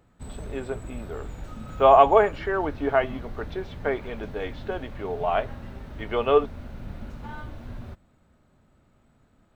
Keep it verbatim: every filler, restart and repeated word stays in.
Isn't either. So I'll go ahead and share with you how you can participate in today's study if you'll like. If you'll notice